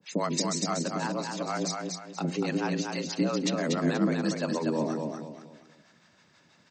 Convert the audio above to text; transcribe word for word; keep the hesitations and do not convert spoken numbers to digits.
Forms inside the battle stars of the United States military. Remember this double war.